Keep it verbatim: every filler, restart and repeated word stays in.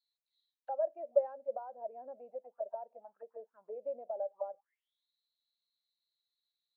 कंवर के इस बयान के बाद हरियाणा बीजेपी सरकार के मंत्री कृष्ण बेदी ने पलटवार